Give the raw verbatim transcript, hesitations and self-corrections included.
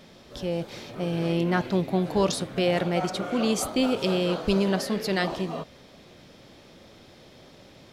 Che è in atto un concorso per medici oculisti e quindi un'assunzione anche